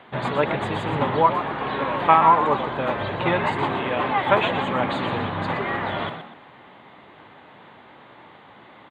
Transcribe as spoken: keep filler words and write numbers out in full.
so they can see some of the work, the fine artwork that the, the kids and the uh, professionals are actually doing.